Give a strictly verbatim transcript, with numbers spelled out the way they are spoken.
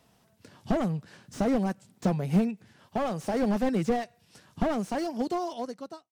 可能使用阿就明兄，可能使用阿 Fanny 姐，可能使用好多我哋覺得。